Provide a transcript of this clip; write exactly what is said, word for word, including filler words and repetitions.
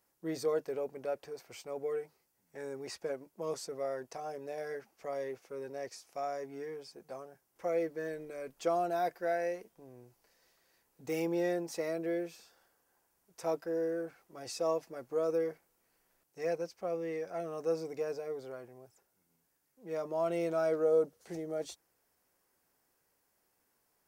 resort that opened up to us for snowboarding. And we spent most of our time there, probably for the next five years at Donner. Probably been uh, John Ackright, and Damian Sanders, Tucker, myself, my brother. Yeah, that's probably, I don't know, those are the guys I was riding with. Yeah, Monty and I rode pretty much